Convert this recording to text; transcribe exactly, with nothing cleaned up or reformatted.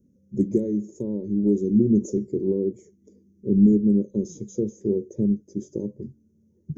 The guy thought he was a lunatic at large and made an, a successful attempt to stop him.